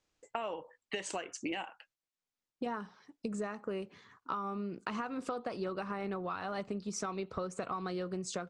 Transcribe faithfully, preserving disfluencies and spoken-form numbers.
oh, this lights me up. Yeah, exactly. Um, I haven't felt that yoga high in a while. I think you saw me post that all my yoga instructors